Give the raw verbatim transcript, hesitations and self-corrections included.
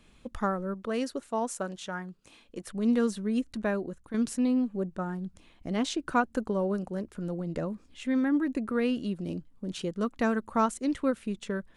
The parlor blazed with fall sunshine, its windows wreathed about with crimsoning woodbine, and as she caught the glow and glint from the window, she remembered the gray evening when she had looked out across into her future